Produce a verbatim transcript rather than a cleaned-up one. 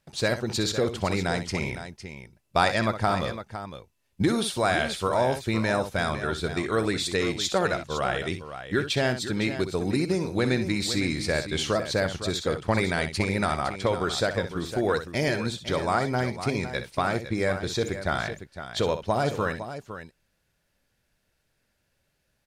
San Francisco twenty nineteen. By Emma Kamu. Newsflash for all female founders of the early-stage startup variety. Your chance to meet with the leading women V Cs at Disrupt San Francisco twenty nineteen on October second through fourth ends July nineteenth at five p.m. Pacific Time. So apply for an